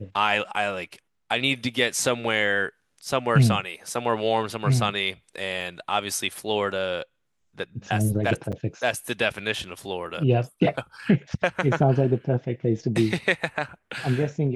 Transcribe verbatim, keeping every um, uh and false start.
I I like I need to get somewhere somewhere Mm, sunny, somewhere warm, somewhere mm. sunny, and obviously Florida. That It that's sounds like the that's perfect. that's the definition of Florida. Yes, yeah. It sounds like the perfect place to be. Yeah. I'm guessing